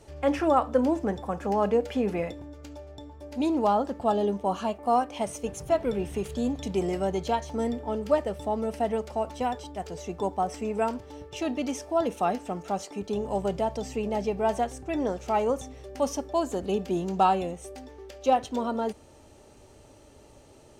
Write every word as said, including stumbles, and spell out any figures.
and throughout the movement control order period. Meanwhile, the Kuala Lumpur High Court has fixed February fifteenth to deliver the judgment on whether former Federal Court Judge Dato Sri Gopal Sri Ram should be disqualified from prosecuting over Dato Sri Najib Razak's criminal trials for supposedly being biased. Judge Muhammad